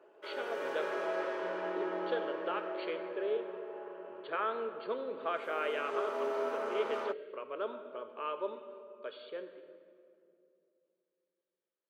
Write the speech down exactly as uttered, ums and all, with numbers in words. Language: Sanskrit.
उच्चनन्दाक्षेत्रे झाङ्गझुङ् भाषायाः संस्कृतेः च प्रबलं प्रभावं पश्यन्ति।